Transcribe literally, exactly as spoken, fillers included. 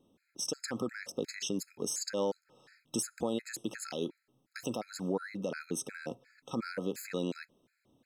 still tempered expectations. It was still disappointing just because I, I think I was worried that I was going to come out of it feeling like